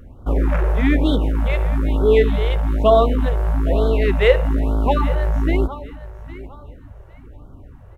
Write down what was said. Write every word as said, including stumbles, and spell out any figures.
Du virket litt sånn redd, kan jeg si.